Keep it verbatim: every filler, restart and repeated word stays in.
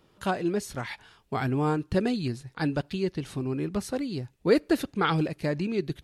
المسرح وعنوان تميز عن بقية الفنون البصرية. ويتفق معه الأكاديمي الدكتور